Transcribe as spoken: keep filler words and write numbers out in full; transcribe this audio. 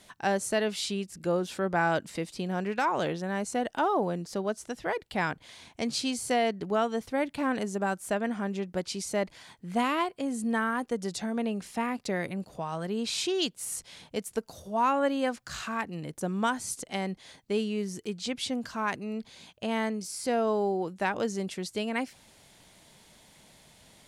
a set of sheets goes for about fifteen hundred dollars. And I said, oh, and so what's the thread count? And she said, well, the thread count is about seven hundred, but she said, that is not the determining factor in quality sheets. It's the quality of cotton. It's a must, and they use Egyptian cotton. And so that was interesting. And I